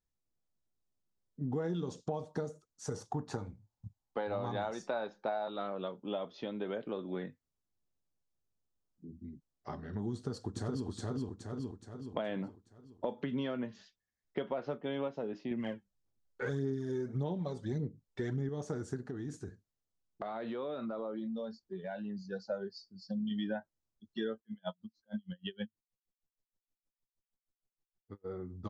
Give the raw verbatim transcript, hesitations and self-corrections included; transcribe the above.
Güey, los podcasts se escuchan. No Pero ya mames. ahorita está la, la, la opción de verlos, güey. A mí me gusta escucharlo, escucharlo, escucharlo, escucharlo. Bueno, opiniones. ¿Qué pasó? ¿Qué me ibas a decirme? Eh, no, más bien, ¿qué me ibas a decir que viste? Ah, yo andaba viendo este Aliens, ya sabes, es en mi vida. Y quiero que me abduzcan y me lleven. Eh,